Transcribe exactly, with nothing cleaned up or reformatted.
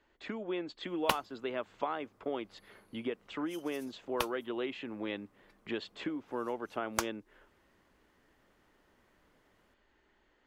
Two wins, two losses. They have five points. You get three wins for a regulation win, just two for an overtime win.